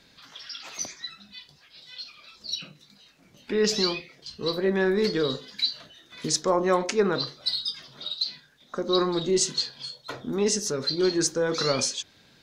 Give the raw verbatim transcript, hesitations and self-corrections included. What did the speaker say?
Песню во время видео исполнял Кеннер, которому десять месяцев, йодистый окрас.